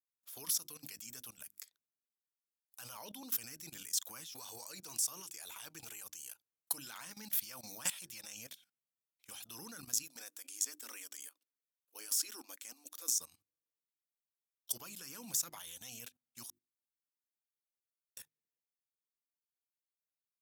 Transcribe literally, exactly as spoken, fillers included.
فرصة جديدة لك. أنا عضو في نادي للإسكواش وهو أيضا صالة ألعاب رياضية. كل عام في يوم واحد يناير يحضرون المزيد من التجهيزات الرياضية ويصير المكان مكتظا. قبيل يوم سبعة يناير يخ...